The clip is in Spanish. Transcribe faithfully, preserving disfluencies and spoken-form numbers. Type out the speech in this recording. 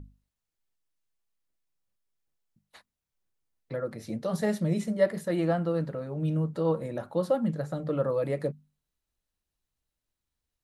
Claro que sí. Entonces, me dicen ya que está llegando dentro de un minuto eh, las cosas. Mientras tanto, le rogaría que